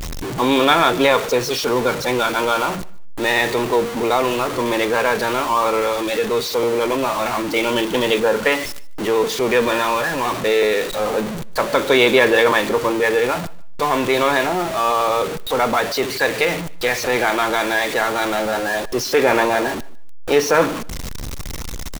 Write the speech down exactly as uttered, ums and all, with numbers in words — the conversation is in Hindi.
हम ना अगले हफ्ते से शुरू करते हैं गाना गाना। मैं तुमको बुला लूँगा, तुम मेरे घर आ जाना और मेरे दोस्तों को बुला लूँगा और हम तीनों मिलकर मेरे घर पे जो स्टूडियो बना हुआ है वहाँ पे, तब तक तो ये भी आ जाएगा, माइक्रोफोन भी आ जाएगा। तो हम तीनों है ना थोड़ा बातचीत करके कैसे गाना गाना है, क्या गाना गाना है, किस पे गाना गाना है, ये सब